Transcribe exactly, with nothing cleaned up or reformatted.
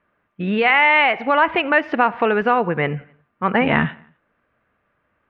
Yes. Well, I think most of our followers are women, aren't they? Yeah.